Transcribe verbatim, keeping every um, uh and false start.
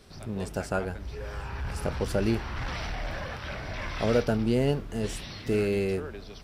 en esta saga. Está por salir. Ahora también, este